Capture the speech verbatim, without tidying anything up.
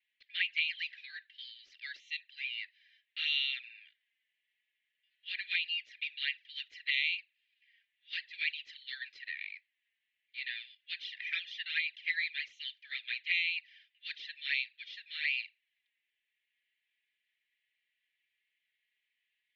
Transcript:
My daily card pulls are simply, um, what do I need to be mindful of today? What do I need to learn today? You know, what sh how should I carry myself throughout my day? What should my, what should my,